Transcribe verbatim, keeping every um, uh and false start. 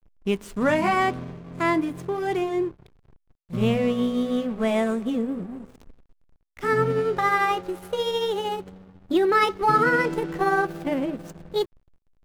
It's red and it's wooden, very well used. Come by to see it, you might want to call first. It's